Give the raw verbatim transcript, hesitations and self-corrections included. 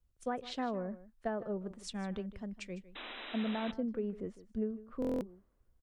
A slight shower fell over the surrounding country, and the mountain breezes blew cool